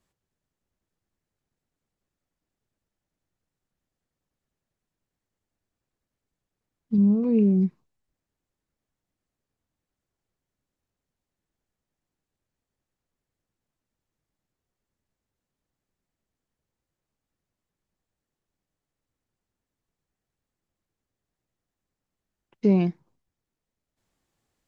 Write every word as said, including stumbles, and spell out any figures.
Uy, sí.